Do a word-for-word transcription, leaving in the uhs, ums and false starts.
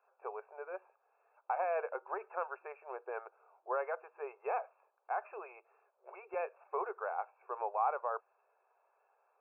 to listen to this. I had a great conversation with them where I got to say, yes, actually, we get photographs from a lot of our